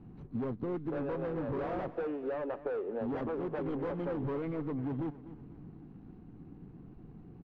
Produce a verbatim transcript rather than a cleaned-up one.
Γι' αυτό την επόμενη φορά, γι' αυτό την επόμενη φορά να τον ψηφίσετε.